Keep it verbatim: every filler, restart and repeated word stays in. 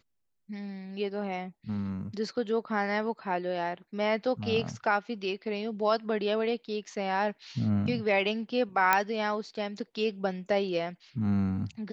हम्म, ये तो है। हम्म। जिसको जो खाना है वो खा लो यार। मैं तो हाँ। केक्स काफी देख रही हूँ, बहुत बढ़िया बढ़िया केक्स हैं यार। क्योंकि हम्म। वेडिंग के बाद या उस टाइम तो केक बनता ही है। हम्म।